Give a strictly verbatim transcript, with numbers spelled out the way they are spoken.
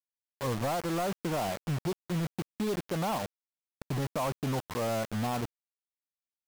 Waarde luisteraar, je zit in het verkeerde kanaal. Dus als je nog uh, naar de